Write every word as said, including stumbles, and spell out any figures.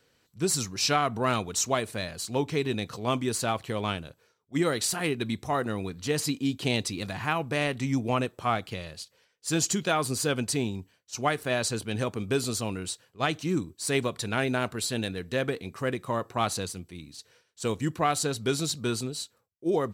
This is Rashad Brown with Swipe Fast, located in Columbia, South Carolina. We are excited to be partnering with Jesse E. Canty and the How Bad Do You Want It podcast. Since two thousand seventeen, Swipe Fast has been helping business owners like you save up to ninety-nine percent in their debit and credit card processing fees. So if you process business to business or